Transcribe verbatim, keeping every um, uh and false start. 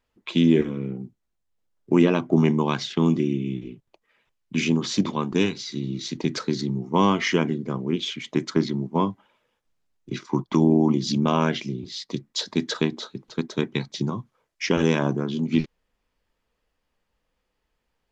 qui, euh, où il y a la commémoration des, du génocide rwandais. C'est- C'était très émouvant. Je suis allé dedans, oui, c'était très émouvant. Les photos, les images, les... c'était c'était très, très, très, très pertinent. Je suis allé à- dans une ville